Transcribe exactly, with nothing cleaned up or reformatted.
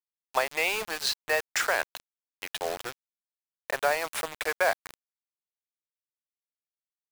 "My name is Ned Trent," he told her, "and I am from Quebec."